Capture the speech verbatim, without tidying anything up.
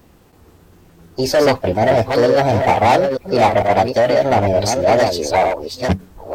Hizo los primeros estudios en Parral y la preparatoria en la Universidad de Chihuahua.